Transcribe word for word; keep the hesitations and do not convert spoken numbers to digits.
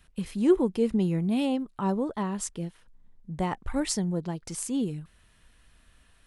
If you will give me your name, I will ask if that person would like to see you.